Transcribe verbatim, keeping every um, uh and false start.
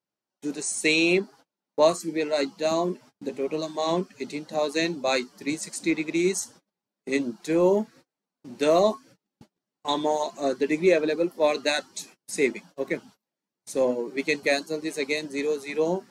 Do the same. First we will write down the total amount eighteen thousand by three hundred sixty degrees into the amount uh, the degree available for that saving. Okay, so we can cancel this again, zero zero